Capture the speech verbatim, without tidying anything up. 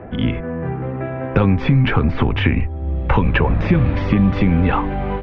一，当精诚所至，碰撞匠心精酿。